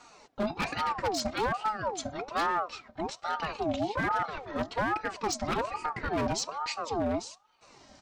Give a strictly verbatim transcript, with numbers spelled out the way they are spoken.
Um eine kurze Einführung zur Welt und die eigentlich überleben Tod auf das dreifache Können des Menschensohnes